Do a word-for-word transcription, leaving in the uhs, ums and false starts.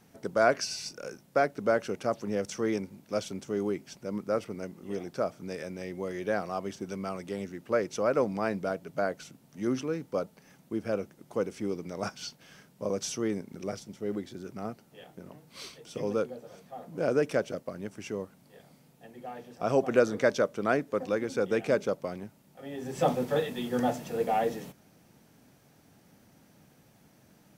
The backs, uh, back to backs are tough when you have three in less than three weeks. That's when they're really tough, and they and they wear you down. Obviously, the amount of games we played. So I don't mind back to backs usually, but we've had a, quite a few of them the last. Well, it's three in less than three weeks, is it not? Yeah. You know, it so that yeah, they catch up on you for sure. Yeah. And the guys just. I hope it doesn't catch up tonight, but like I said, yeah. they catch up on you. I mean, is it something for your message to the guys? Is